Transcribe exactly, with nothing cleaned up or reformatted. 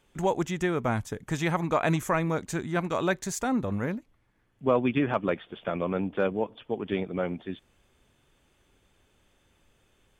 what would you do about it? Because you haven't got any framework to, you haven't got a leg to stand on, really. Well, we do have legs to stand on, and uh, what what we're doing at the moment is